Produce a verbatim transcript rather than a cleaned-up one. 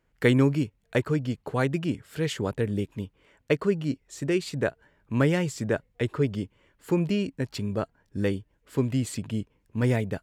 ꯀꯩꯅꯣꯒꯤ ꯑꯩꯈꯣꯏꯒꯤ ꯈ꯭ꯋꯥꯏꯗꯒꯤ ꯐ꯭ꯔꯦꯁ ꯋꯥꯇꯔ ꯂꯦꯛꯅꯤ ꯑꯩꯈꯣꯏꯒꯤ ꯁꯤꯗꯩꯁꯤꯗ ꯃꯌꯥꯏꯁꯤꯗ ꯑꯩꯈꯣꯏꯒꯤ ꯐꯨꯝꯗꯤꯅꯆꯤꯡꯕ ꯂꯩ ꯐꯨꯝꯗꯤꯁꯤꯒꯤ ꯃꯌꯥꯏꯗ